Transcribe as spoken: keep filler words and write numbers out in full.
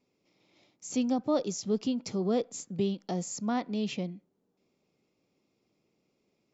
Singapore is working towards being a smart nation